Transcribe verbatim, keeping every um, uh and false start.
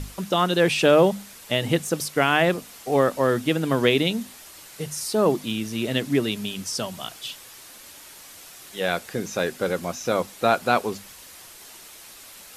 jumped onto their show and hit subscribe or, or given them a rating, it's so easy and it really means so much. Yeah, I couldn't say it better myself. That that was